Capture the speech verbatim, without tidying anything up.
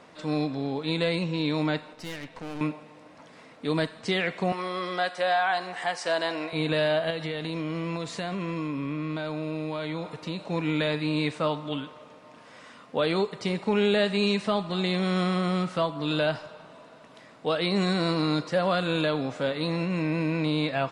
توبوا إليه يمتعكم يمتعكم متاعا حسنا إلى أجل مسمى ويؤت كل ذي فضل ويؤت كل ذي فضل فضله وإن تولوا فإني أخاف